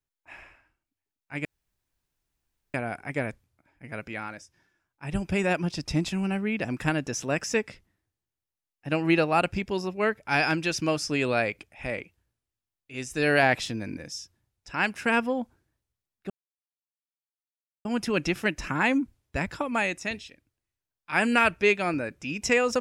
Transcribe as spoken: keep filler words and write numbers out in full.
I got, gotta, I gotta, I gotta be honest. I don't pay that much attention when I read. I'm kind of dyslexic. I don't read a lot of people's work. I, I'm just mostly like, hey, is there action in this? Time travel? Go, going to a different time? That caught my attention. I'm not big on the details of